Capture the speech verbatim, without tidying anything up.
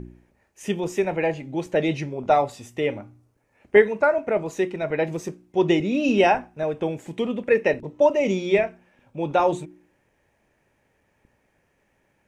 se você, na verdade, gostaria de mudar o sistema? Perguntaram para você que, na verdade, você poderia, né, então o futuro do pretérito, poderia mudar os...